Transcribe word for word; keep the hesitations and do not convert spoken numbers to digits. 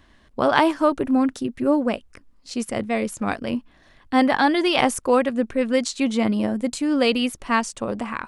"Well, I hope it won't keep you awake," she said very smartly, and under the escort of the privileged Eugenio, the two ladies passed toward the house.